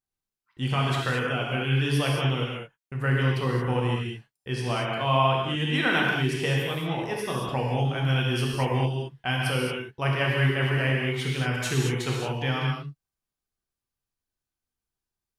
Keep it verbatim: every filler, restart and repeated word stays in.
you can't discredit that, but it is like when the, the regulatory body is like, oh, you, you don't have to be as careful anymore. It's not a problem, and then it is a problem. And so, like every every eight weeks, you're gonna have two weeks of lockdown.